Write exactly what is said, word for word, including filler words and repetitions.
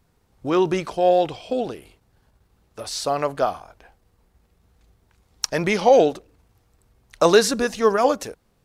will be called holy, the Son of God. And behold, Elizabeth, your relative,